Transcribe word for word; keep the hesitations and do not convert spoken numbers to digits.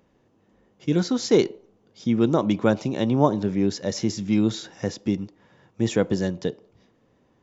he also said he will not be granting any more interviews as his views has been misrepresented